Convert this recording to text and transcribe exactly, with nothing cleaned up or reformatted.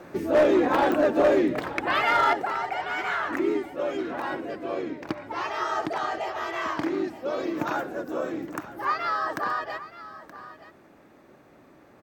نیستایی هرز تویی زن آزاد منم نیستایی هرز تویی زن آزاد منم نیستایی هرز تویی زن آزاد